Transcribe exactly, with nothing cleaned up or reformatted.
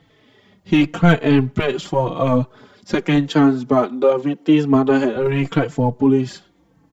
He cried and prayed for a second chance, but the victim's mother had already called for police.